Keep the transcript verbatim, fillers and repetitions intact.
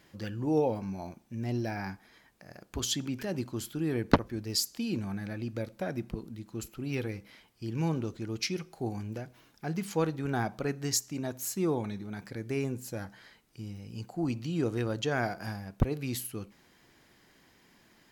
dell'uomo nella eh, possibilità di costruire il proprio destino, nella libertà di, di costruire il mondo che lo circonda, al di fuori di una predestinazione, di una credenza eh, in cui Dio aveva già eh, previsto